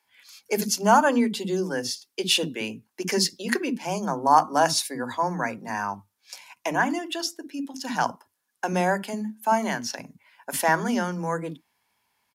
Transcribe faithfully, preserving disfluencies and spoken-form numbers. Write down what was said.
If it's not on your to-do list, it should be, because you could be paying a lot less for your home right now. And I know just the people to help. American Financing, a family-owned mortgage